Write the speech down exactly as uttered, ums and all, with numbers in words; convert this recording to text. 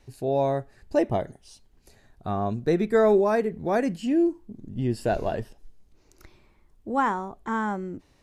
for play partners. Um, baby girl, why did why did you use FetLife? Well, um,